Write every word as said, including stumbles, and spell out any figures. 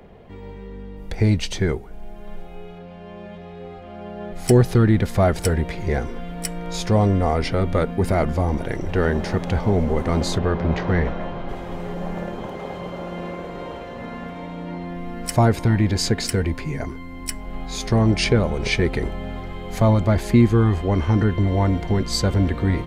Page two. four thirty to five thirty p m Strong nausea but without vomiting during trip to Homewood on suburban train. five thirty to six thirty p m Strong chill and shaking, followed by fever of one hundred one point seven degrees.